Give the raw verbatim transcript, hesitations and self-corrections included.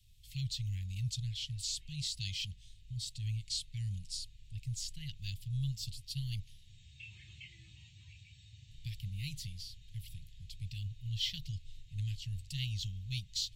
floating around the International Space Station whilst doing experiments. They can stay up there for months at a time. Back in the eighties, everything had to be done on a shuttle in a matter of days or weeks.